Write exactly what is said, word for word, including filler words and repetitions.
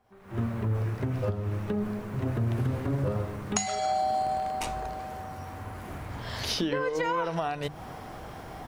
คิวประมาณนี้